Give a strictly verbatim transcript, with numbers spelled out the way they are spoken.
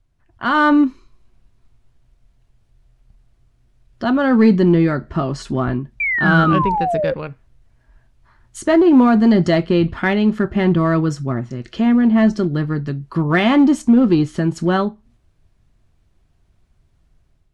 Um, I'm going to read the New York Post one. Um, I think that's a good one. Spending more than a decade pining for Pandora was worth it. Cameron has delivered the grandest movies since, well,